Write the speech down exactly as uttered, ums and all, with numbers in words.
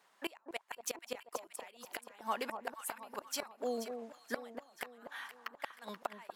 你后壁食食韭菜，你讲吼，你要上会食有，拢会两两百。